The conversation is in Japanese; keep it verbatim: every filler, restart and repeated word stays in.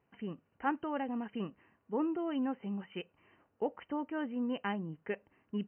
フィン、パントーラガマフィン、ボンドーイの戦後史、奥東京人に会いに行く、日